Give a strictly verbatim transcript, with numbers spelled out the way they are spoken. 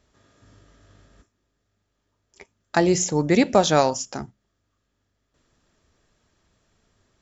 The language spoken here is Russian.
алиса убери пожалуйста